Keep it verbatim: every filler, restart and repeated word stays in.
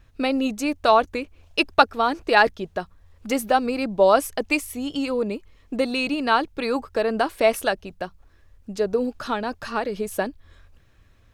ਮੈਂ ਨਿੱਜੀ ਤੌਰ 'ਤੇ ਇੱਕ ਪਕਵਾਨ ਤਿਆਰ ਕੀਤਾ ਜਿਸ ਦਾ ਮੇਰੇ ਬੌਸ ਅਤੇ ਸੀ ਈ ਓ ਨੇ ਦਲੇਰੀ ਨਾਲ ਪ੍ਰਯੋਗ ਕਰਨ ਦਾ ਫੈਸਲਾ ਕੀਤਾ ਜਦੋਂ ਉਹ ਖਾਣਾ ਖਾ ਰਹੇ ਸਨ।